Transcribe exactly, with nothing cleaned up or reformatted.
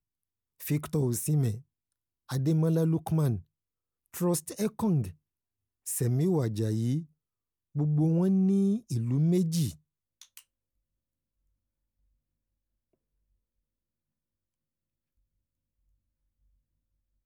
Victor Osimhen, Ademola Lookman, Trost-Ekong, Semiu Ajayi, gbogbo wọn ní ìlú méjì.